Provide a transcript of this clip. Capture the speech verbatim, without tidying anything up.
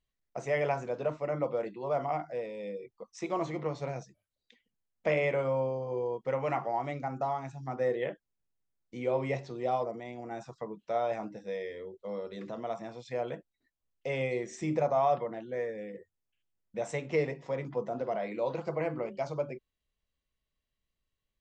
hacía que las asignaturas fueran lo peor. Y tuve además, eh, co- sí conocí profesores así. Pero, pero bueno, como a mí me encantaban esas materias, y yo había estudiado también en una de esas facultades antes de orientarme a las ciencias sociales, eh, sí trataba de ponerle, de hacer que fuera importante para él. Lo otro es que, por ejemplo, en el caso particular